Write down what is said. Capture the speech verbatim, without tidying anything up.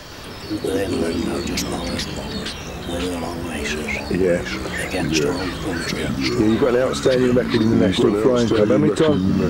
Them and no just bombs. Went a long races. Yeah. Against all the country. Yeah, you've got an outstanding record in the National Flying Club. How many times?